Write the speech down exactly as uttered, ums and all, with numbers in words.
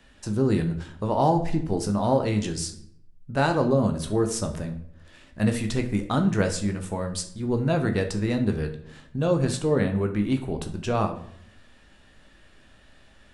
civilian of all peoples in all ages. That alone is worth something. And if you take the undress uniforms, you will never get to the end of it. No historian would be equal to the job.